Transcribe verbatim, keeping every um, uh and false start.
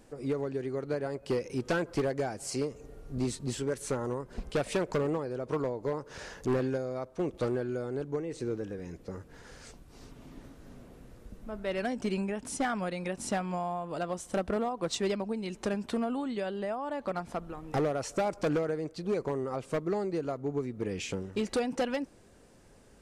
Io voglio ricordare anche i tanti ragazzi di, di Supersano che affiancano noi della Proloco nel, appunto nel, nel buon esito dell'evento. Va bene, noi ti ringraziamo, ringraziamo la vostra Proloco, ci vediamo quindi il trentuno luglio alle ore con Alpha Blondy. Allora, start alle ore ventidue con Alpha Blondy e la Bubo Vibration. Il tuo intervento?